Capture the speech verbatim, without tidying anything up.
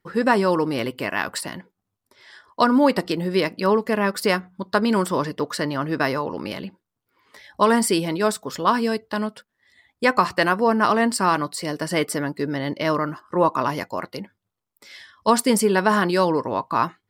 hyvä joulumielikeräykseen. On muitakin hyviä joulukeräyksiä, mutta minun suositukseni on hyvä joulumieli. Olen siihen joskus lahjoittanut ja kahtena vuonna olen saanut sieltä seitsemänkymmenen euron ruokalahjakortin. Ostin sillä vähän jouluruokaa